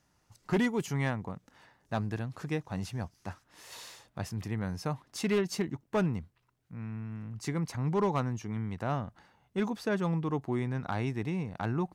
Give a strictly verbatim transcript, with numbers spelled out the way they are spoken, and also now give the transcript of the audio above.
그리고 중요한 건 남들은 크게 관심이 없다 말씀드리면서 칠일칠육 번님 음, 지금 장 보러 가는 중입니다. 일곱 살 정도로 보이는 아이들이 알록